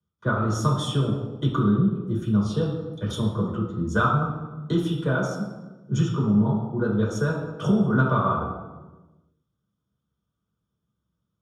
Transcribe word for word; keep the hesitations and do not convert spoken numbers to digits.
car les sanctions économiques et financières, elles sont comme toutes les armes, efficaces jusqu'au moment où l'adversaire trouve la parade.